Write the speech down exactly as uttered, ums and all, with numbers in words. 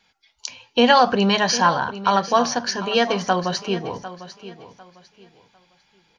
Era la primera sala, a la qual s'accedia des del vestíbul.